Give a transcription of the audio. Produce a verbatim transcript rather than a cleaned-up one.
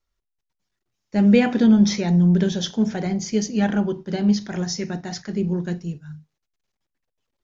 També ha pronunciat nombroses conferències i ha rebut premis per la seva tasca divulgativa.